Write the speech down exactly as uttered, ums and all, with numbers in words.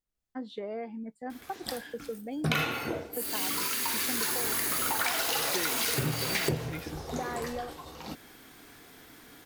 germe, etcétera. Sabe aquelas pessoas bem coitadas, no fundo do poço? Sei. Daí ela...